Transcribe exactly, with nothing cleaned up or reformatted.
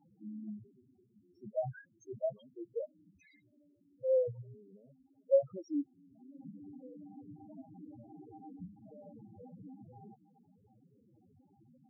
C'est pas, c'est pas non plus ça. Euh, après, c'est.